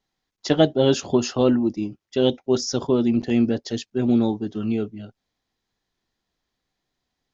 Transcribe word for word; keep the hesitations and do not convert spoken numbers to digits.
چقدر براش خوشحال بودیم، چقدر قصه خوردیم تا این بچه‌ش بمونه و به دنیا بیاد.